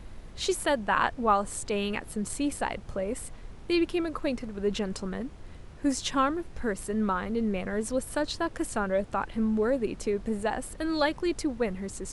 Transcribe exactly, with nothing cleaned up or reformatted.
She said that, while staying at some seaside place, they became acquainted with a gentleman, whose charm of person, mind, and manners was such that Cassandra thought him worthy to possess and likely to win her sister.